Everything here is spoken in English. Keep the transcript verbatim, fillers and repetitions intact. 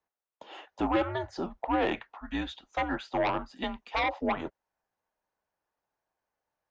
The remnants of Greg produced thunderstorms in California.